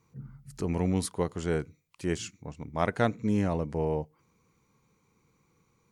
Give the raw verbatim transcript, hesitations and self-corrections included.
v tom Rumunsku akože tiež možno markantný, alebo